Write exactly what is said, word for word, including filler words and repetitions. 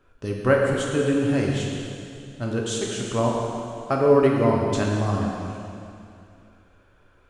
They breakfasted in haste, and at six o'clock had already gone ten miles.